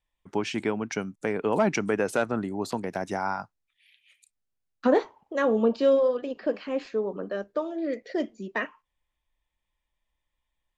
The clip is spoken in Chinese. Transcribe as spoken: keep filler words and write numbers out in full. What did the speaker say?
博士给我们准备额外准备的三份礼物送给大家。好的，那我们就立刻开始我们的冬日特辑吧。